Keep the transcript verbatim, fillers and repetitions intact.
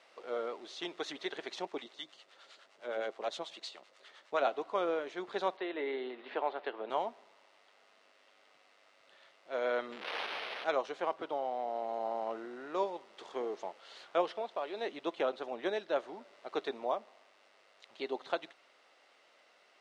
euh, aussi une possibilité de réflexion politique euh, pour la science-fiction. Voilà, donc euh, je vais vous présenter les différents intervenants. Euh, alors, je vais faire un peu dans l'ordre... Enfin, alors, je commence par Lionel. Donc, nous avons Lionel Davout, à côté de moi, qui est donc traducteur